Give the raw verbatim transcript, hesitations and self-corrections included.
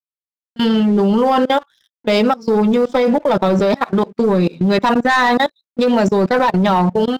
Ừm, đúng luôn nhá. Đấy, mặc dù như Facebook là có giới hạn độ tuổi người tham gia nhá, nhưng mà rồi các bạn nhỏ cũng